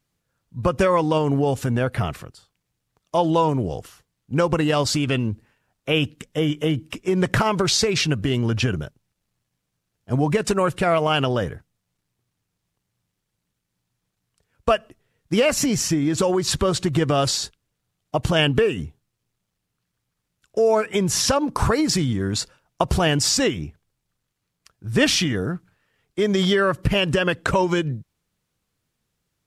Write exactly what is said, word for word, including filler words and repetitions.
but they're a lone wolf in their conference. A lone wolf. Nobody else even a, a, a in the conversation of being legitimate. And we'll get to North Carolina later. But the S E C is always supposed to give us a plan B. Or in some crazy years, a plan C. This year, in the year of pandemic COVID